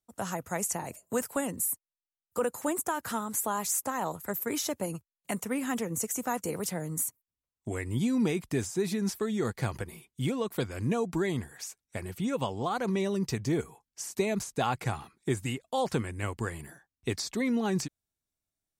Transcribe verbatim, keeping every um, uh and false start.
the high price tag with Quince. Go to quince.com slash style for free shipping and three sixty-five day returns. When you make decisions for your company, you look for the no-brainers. And if you have a lot of mailing to do, stamps dot com is the ultimate no-brainer. It streamlines